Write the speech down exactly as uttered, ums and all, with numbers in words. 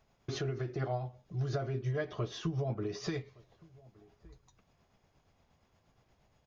Monsieur le vétéran, vous avez dû être souvent blessé.